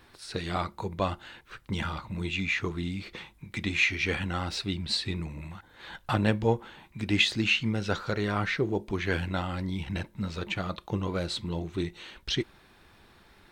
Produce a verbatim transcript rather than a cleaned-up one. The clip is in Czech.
Jákoba v knihách Mojžíšových, když žehná svým synům, a nebo když slyšíme Zachariášovo požehnání hned na začátku Nové smlouvy při